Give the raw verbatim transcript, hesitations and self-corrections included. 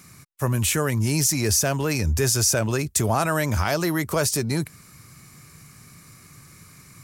From ensuring easy assembly and disassembly to honoring highly requested new